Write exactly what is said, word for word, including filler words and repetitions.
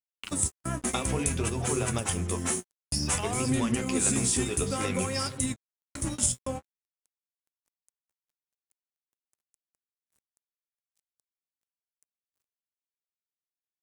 Apple introdujo la Macintosh el mismo año que el anuncio de los Lemmings.